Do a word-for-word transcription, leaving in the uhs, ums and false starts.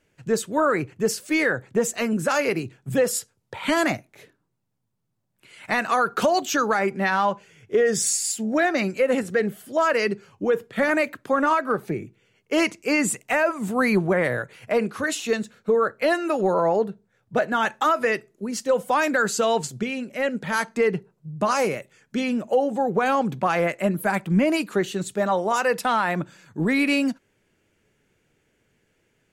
this worry, this fear, this anxiety, this panic. And our culture right now is swimming. It has been flooded with panic pornography. It is everywhere. And Christians who are in the world, but not of it, we still find ourselves being impacted by it, being overwhelmed by it. In fact, many Christians spend a lot of time reading